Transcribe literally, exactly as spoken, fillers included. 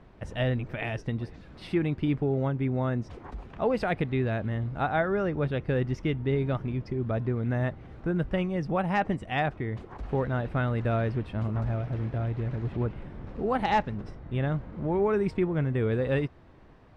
That's editing fast and just shooting people one v ones. I wish I could do that, man. I, I really wish I could just get big on YouTube by doing that. But then the thing is, what happens after Fortnite finally dies? Which I don't know how it hasn't died yet. I wish it would. But what happens? You know, what, what are these people gonna do? Are they, are they